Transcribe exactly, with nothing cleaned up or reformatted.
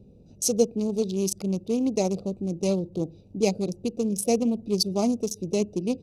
Съдът не уважи искането им и даде ход на делото. Бяха разпитани седем от призованите свидетели,